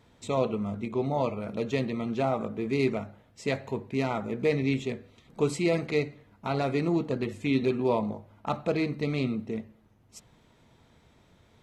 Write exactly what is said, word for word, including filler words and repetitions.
Sodoma, di Gomorra, la gente mangiava, beveva, si accoppiava. Ebbene, dice, così anche alla venuta del Figlio dell'uomo, apparentemente